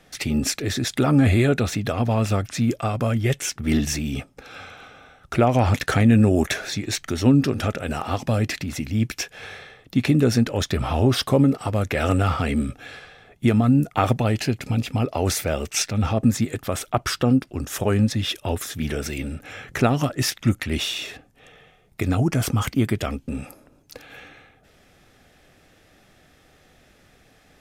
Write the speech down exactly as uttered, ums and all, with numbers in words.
Dienst. Es ist lange her, dass sie da war, sagt sie, aber jetzt will sie. Clara hat keine Not. Sie ist gesund und hat eine Arbeit, die sie liebt. Die Kinder sind aus dem Haus, kommen aber gerne heim. Ihr Mann arbeitet manchmal auswärts, dann haben sie etwas Abstand und freuen sich aufs Wiedersehen. Clara ist glücklich. Genau das macht ihr Gedanken.